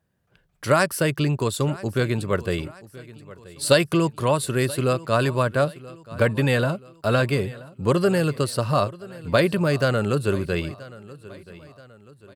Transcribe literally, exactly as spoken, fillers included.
Track cycling కోసం ఉపయోగించబడతాయి, సైక్లో cross రేసుల కాలిబాట, గడ్డినేల, అలాగే బురదనేలతో సహా బయటి మైదానంలో జరుగుతాయి.